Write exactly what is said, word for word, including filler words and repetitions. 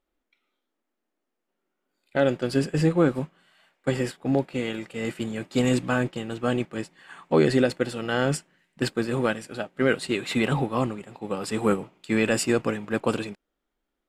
Claro, entonces ese juego, pues es como que el que definió quiénes van, quiénes nos van, y pues, obvio, si las personas después de jugar, es- o sea, primero, si, si hubieran jugado o no hubieran jugado ese juego, que hubiera sido, por ejemplo, de cuatrocientos.